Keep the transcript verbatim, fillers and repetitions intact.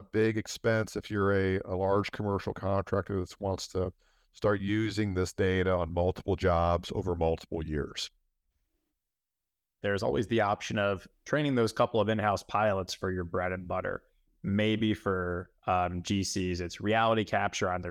a big expense if you're a, a large commercial contractor that wants to start using this data on multiple jobs over multiple years. There's always the option of training those couple of in-house pilots for your bread and butter. Maybe for um, G Cs, it's reality capture on their